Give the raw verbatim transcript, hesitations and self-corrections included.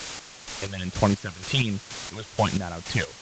And then in twenty seventeen, it was pointing that out too.